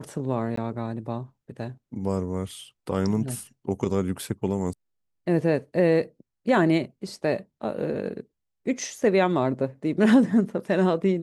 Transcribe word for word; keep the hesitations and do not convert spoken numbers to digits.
Tıl var ya galiba bir de. Var var. Diamond Evet. o kadar yüksek olamaz. Evet evet. Ee, yani işte üç seviyem vardı diyeyim. Biraz da fena değil.